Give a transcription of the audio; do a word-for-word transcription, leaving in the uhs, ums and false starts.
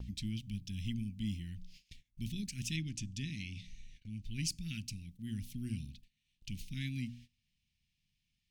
to us, but uh, he won't be here. But folks, I tell you what, today on Police Pod Talk, we are thrilled to finally